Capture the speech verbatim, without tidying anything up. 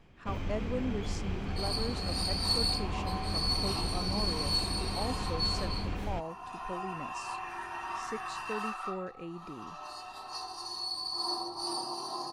How Edwin received letters of exhortation from Pope Honorius, who also sent the Paul to Paulinus. six thirty-four A D